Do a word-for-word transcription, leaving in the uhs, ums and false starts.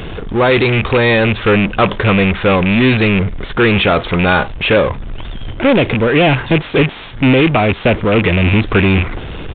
writing plans for an upcoming film using screenshots from that show. I think that could work. Yeah, it's it's made by Seth Rogen, and he's pretty